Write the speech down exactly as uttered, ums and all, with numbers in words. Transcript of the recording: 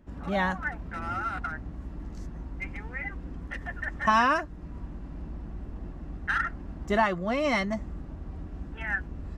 Yeah. Oh my God. Did you win? Huh? Huh? Did I win?